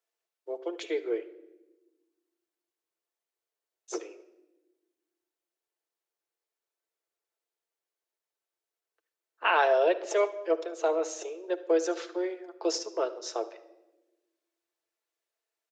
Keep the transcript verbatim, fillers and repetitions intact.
Maupun desliguei. Sim. Ah, antes eu, eu pensava assim, depois eu fui acostumando, sabe?